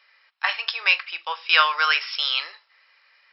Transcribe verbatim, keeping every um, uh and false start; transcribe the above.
I think you make people feel really seen.